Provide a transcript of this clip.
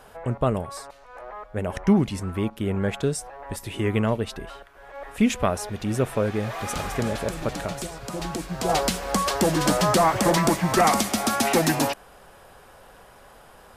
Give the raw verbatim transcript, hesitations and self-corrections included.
und Balance. Wenn auch du diesen Weg gehen möchtest, bist du hier genau richtig. Viel Spaß mit dieser Folge des Aus dem F F Podcasts.